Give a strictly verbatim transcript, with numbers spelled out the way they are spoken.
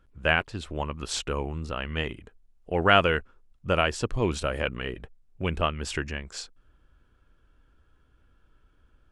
That is one of the stones I made. Or rather, that I supposed I had made, went on Mister Jenks.